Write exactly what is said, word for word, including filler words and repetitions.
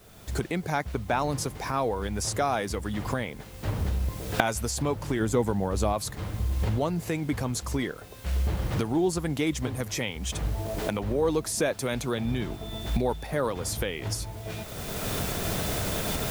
could impact the balance of power in the skies over Ukraine. As the smoke clears over Morozovsk, one thing becomes clear. The rules of engagement have changed, and the war looks set to enter a new, more perilous phase.